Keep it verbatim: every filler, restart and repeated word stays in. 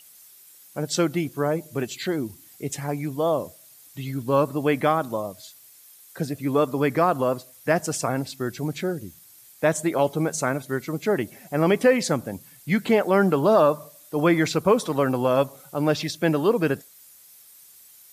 And it's so deep, right? But it's true. It's how you love. Do you love the way God loves? Because if you love the way God loves, that's a sign of spiritual maturity. That's the ultimate sign of spiritual maturity. And let me tell you something. You can't learn to love the way you're supposed to learn to love unless you spend a little bit of